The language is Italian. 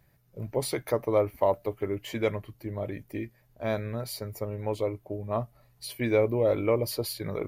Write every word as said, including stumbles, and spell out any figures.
Un po' seccata dal fatto che le uccidano tutti i mariti, Anne, senza mimosa alcuna, sfida a duello l'assassino del